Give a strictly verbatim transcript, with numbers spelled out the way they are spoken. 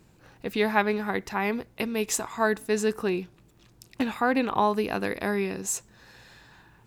If you're having a hard time, it makes it hard physically and hard in all the other areas.